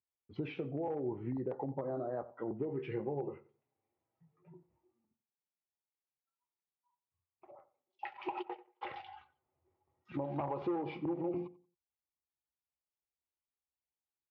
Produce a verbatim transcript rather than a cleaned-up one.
Você chegou a ouvir e acompanhar na época o Velvet Revolver? Não, mas você não, não,